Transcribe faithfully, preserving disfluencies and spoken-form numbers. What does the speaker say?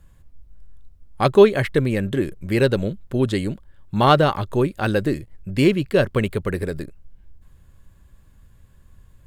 அகோய் அஷ்டமி அன்று விரதமும், பூஜையும் மாதா அகோய் அல்லது தேவிக்கு அர்ப்பணிக்கப்படுகிறது.